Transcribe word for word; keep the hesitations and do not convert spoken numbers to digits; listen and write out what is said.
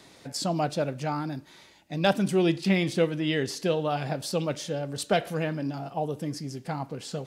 So much out of John, and, and nothing's really changed over the years. Still uh, have so much uh, respect for him and uh, all the things he's accomplished. So